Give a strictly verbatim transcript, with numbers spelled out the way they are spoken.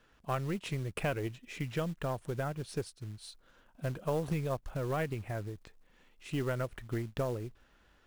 On reaching the carriage, she jumped off without assistance, and holding up her riding habit, she ran up to greet Dolly.